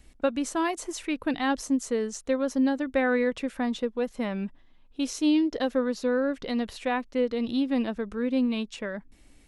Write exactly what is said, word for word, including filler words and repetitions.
But besides his frequent absences, there was another barrier to friendship with him. He seemed of a reserved and abstracted and even of a brooding nature.